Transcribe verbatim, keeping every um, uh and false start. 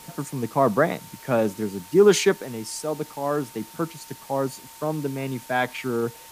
from the car brand, because there's a dealership and they sell the cars. They purchase the cars from the manufacturer.